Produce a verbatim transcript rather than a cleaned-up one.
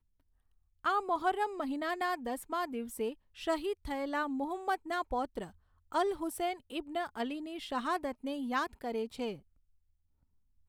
આ મોહર્રમ મહિનાના દસમા દિવસે શહીદ થયેલા મુહમ્મદના પૌત્ર અલ હુસૈન ઇબ્ન અલીની શહાદતને યાદ કરે છે.